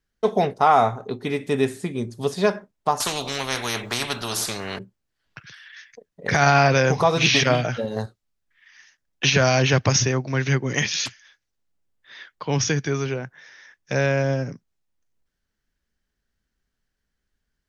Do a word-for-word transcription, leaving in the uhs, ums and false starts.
eu contar, eu queria entender o seguinte: você já passou alguma vergonha bêbado, assim, Cara, por causa de já, bebida? já, já passei algumas vergonhas. Com certeza já. É,